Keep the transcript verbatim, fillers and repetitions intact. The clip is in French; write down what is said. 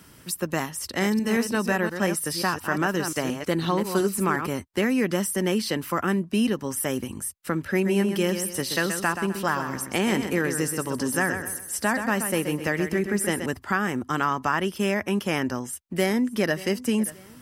is the best, and there's no better place to shop for Mother's Day than Whole Foods Market. They're your destination for unbeatable savings, from premium gifts to show-stopping flowers and irresistible desserts. Start by saving thirty-three percent with Prime on all body care and candles. Then get a fifteen